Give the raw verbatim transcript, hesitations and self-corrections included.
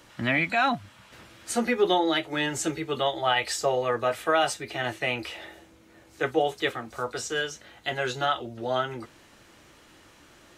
And there you go. Some people don't like wind, some people don't like solar, but for us, we kind of think they're both different purposes, and there's not one